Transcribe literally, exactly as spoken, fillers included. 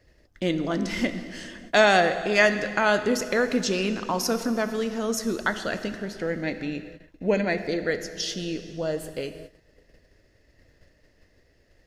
in London. Uh, and uh, there's Erica Jane, also from Beverly Hills, who actually, I think her story might be one of my favorites. She was a